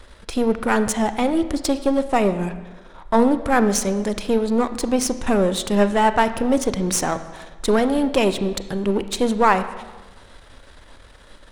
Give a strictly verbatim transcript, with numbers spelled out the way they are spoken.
he would grant her any particular favour, only premising that he was not to be supposed to have thereby committed himself to any engagement under which his wife